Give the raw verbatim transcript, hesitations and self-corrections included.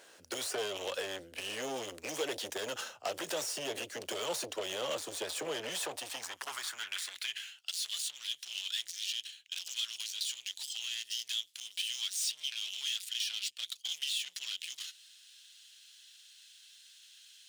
de Sèvres et Bio Nouvelle-Aquitaine appelait ainsi agriculteurs, citoyens, associations, élus, scientifiques et professionnels de santé à se rassembler pour exiger la revalorisation du crédit d'impôt bio à six mille euros et un fléchage P A C ambitieux pour la bio.